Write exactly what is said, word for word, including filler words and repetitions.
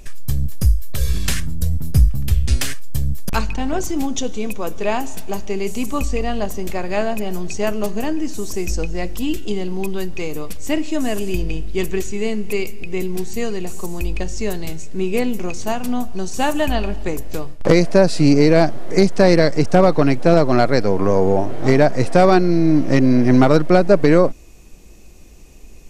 Hasta no hace mucho tiempo atrás, las teletipos eran las encargadas de anunciar los grandes sucesos de aquí y del mundo entero. Sergio Merlini y el presidente del Museo de las Comunicaciones, Miguel Rosarno, nos hablan al respecto. Esta sí era, esta era, estaba conectada con la red O Globo. Era, estaban en, en Mar del Plata, pero